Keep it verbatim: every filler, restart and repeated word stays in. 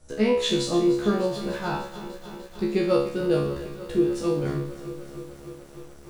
anxious on the colonel's behalf to give up the note to its owner.